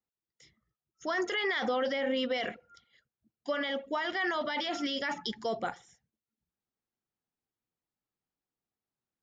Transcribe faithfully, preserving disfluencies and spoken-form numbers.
Fue entrenador de River, con el cual ganó varias ligas y copas.